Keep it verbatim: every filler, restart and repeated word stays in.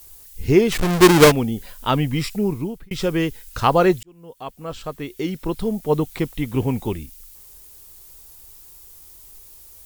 হে সুন্দরী রমণী, আমি বিষ্ণুর রূপ হিসাবে খাবারের জন্য আপনার সাথে এই প্রথম পদক্ষেপটি গ্রহণ করি।